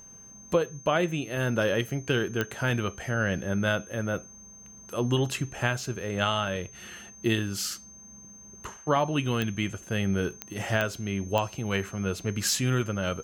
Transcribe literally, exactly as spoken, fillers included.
But by the end, I, I think they're they're kind of apparent, and that and that a little too passive A I is probably going to be the thing that has me walking away from this maybe sooner than I